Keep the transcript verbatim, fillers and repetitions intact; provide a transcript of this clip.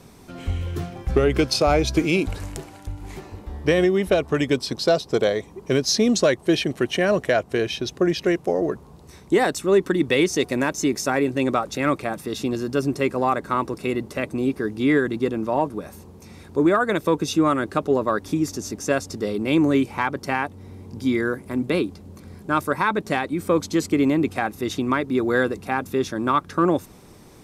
Very good size to eat. Danny, we've had pretty good success today, and it seems like fishing for channel catfish is pretty straightforward. Yeah, it's really pretty basic, and that's the exciting thing about channel catfishing is it doesn't take a lot of complicated technique or gear to get involved with. But we are going to focus you on a couple of our keys to success today, namely habitat, gear, and bait. Now for habitat, you folks just getting into catfishing might be aware that catfish are nocturnal